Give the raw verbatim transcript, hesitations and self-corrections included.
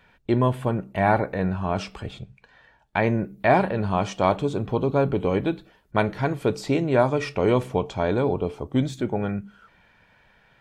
immer von R N H sprechen. Ein R N H-Status in Portugal bedeutet, man kann für zehn Jahre Steuervorteile oder Vergünstigungen